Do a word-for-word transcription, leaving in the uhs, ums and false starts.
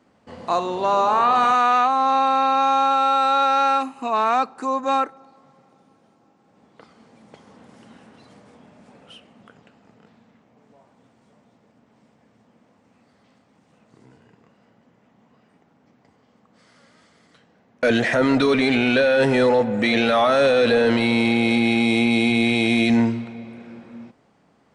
আল্লাহু আকবার। الحمد لله رب العالمين